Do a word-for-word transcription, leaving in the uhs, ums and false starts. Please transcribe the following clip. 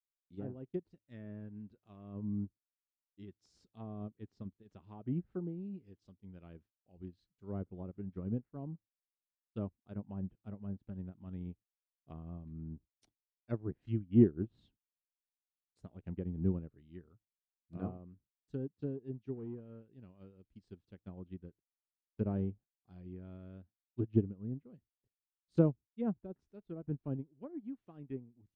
I Yeah. like it, and um, it's uh, it's something. It's a hobby for me. It's something that I've always derived a lot of enjoyment from. So I don't mind. I don't mind spending that money um, every few years. It's not like I'm getting a new one every year. No. Um, to to enjoy uh, you know a, a piece of technology that that I I uh, legitimately enjoy. So yeah, that's that's what I've been finding. What are you finding with